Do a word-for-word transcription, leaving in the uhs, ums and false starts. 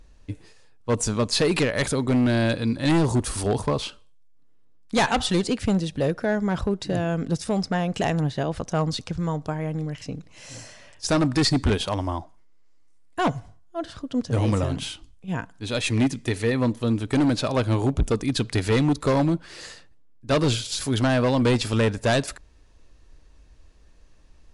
Wat, wat zeker echt ook een, een, een heel goed vervolg was. Ja, absoluut. Ik vind het dus leuker. Maar goed, uh, dat vond mijn kleinere zelf. Althans, ik heb hem al een paar jaar niet meer gezien. Staan op Disney Plus allemaal. Oh, oh dat is goed om te de weten. De Home Alone. Ja. Dus als je hem niet op tv... Want, want we kunnen met z'n allen gaan roepen dat iets op tv moet komen. Dat is volgens mij wel een beetje verleden tijd.